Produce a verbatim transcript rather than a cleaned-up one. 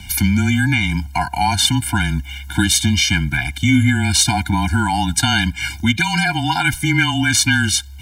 familiar name, our awesome friend, Kristen Schimbeck. You hear us talk about her all the time. We don't have a lot of female listeners